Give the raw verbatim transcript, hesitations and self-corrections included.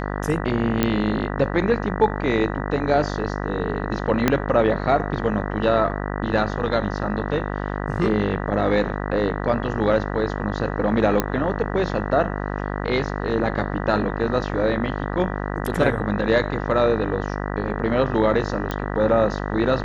Sí. Y depende del tiempo que tú tengas este, disponible para viajar, pues bueno, tú ya irás organizándote uh-huh. eh, para ver eh, cuántos lugares puedes conocer. Pero mira, lo que no te puedes saltar es eh, la capital, lo que es la Ciudad de México. Yo claro. te recomendaría que fuera de los eh, primeros lugares a los que pudieras, pudieras